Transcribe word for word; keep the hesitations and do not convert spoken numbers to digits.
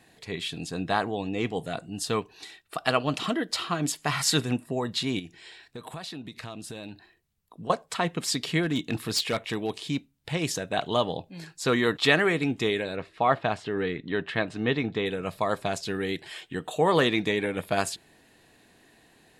and that will enable that. And so at one hundred times faster than four G, the question becomes then, what type of security infrastructure will keep pace at that level? Mm. So you're generating data at a far faster rate, you're transmitting data at a far faster rate, you're correlating data at a faster